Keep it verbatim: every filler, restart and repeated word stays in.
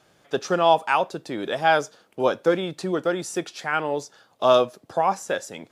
The Trinnov Altitude, it has what, thirty-two or thirty-six channels of processing.